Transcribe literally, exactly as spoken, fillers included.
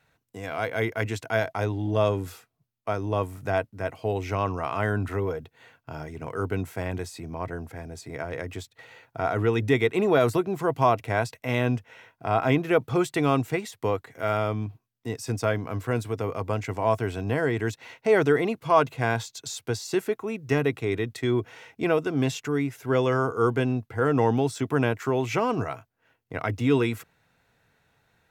Yeah, I I I just I I love I love that that whole genre, Iron Druid, uh, you know, urban fantasy, modern fantasy. I I just uh, I really dig it. Anyway, I was looking for a podcast, and uh, I ended up posting on Facebook. Um, eh, since I'm I'm friends with a, a bunch of authors and narrators, hey, are there any podcasts specifically dedicated to, you know, the mystery, thriller, urban, paranormal, supernatural genre? You know, ideally